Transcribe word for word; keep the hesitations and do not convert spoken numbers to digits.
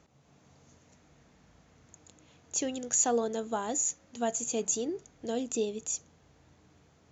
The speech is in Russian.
тюнинг салона ваз двадцать один ноль девять